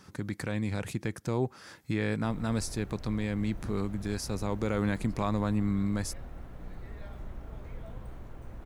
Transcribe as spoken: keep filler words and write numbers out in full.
keby krajinných architektov. Je, na, na meste potom je em í pé, kde sa zaoberajú nejakým plánovaním mest.